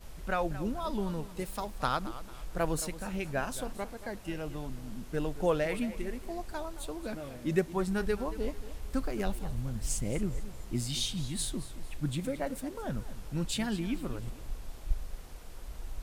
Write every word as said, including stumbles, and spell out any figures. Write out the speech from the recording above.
para algum aluno ter faltado, para você carregar a sua própria carteira do, do, pelo colégio inteiro e colocar lá no seu lugar. E depois ainda devolver. Então, aí ela falou, mano, sério? Existe isso? Tipo, de verdade. Eu falei, mano, não tinha livro.